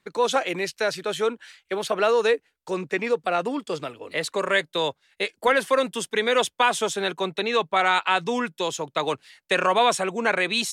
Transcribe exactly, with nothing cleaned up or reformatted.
cosa, en esta situación hemos hablado de contenido para adultos, Nalgón. Es correcto. Eh, ¿Cuáles fueron tus primeros pasos en el contenido para adultos, Octagón? ¿Te robabas alguna revista